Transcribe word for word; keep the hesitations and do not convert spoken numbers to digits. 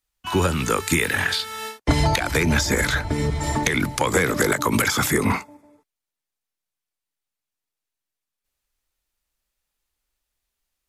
Cuando quieras. Cadena SER. El poder de la conversación.